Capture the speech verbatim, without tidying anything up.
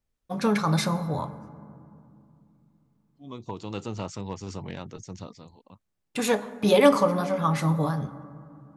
正常的生活，他们口中的正常生活是什么样的正常生活啊？就是别人口中的正常生活。